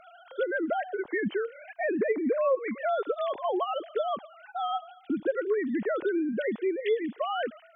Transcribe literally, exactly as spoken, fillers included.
They're back to the future, and they know because of a lot of stuff. Uh, specifically because in nineteen eighty-five,